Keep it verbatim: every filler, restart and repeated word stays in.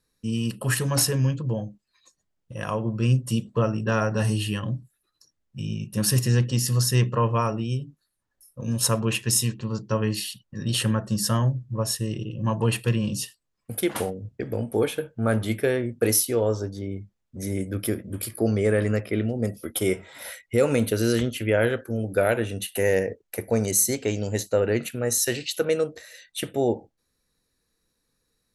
e costuma ser muito bom. É algo bem típico ali da, da região. E tenho certeza que se você provar ali um sabor específico que você, talvez lhe chame a atenção, vai ser uma boa experiência. Que bom, que bom. Poxa, uma dica preciosa de, de, do que, do que comer ali naquele momento, porque realmente, às vezes a gente viaja para um lugar, a gente quer, quer conhecer, quer ir num restaurante, mas se a gente também não, tipo,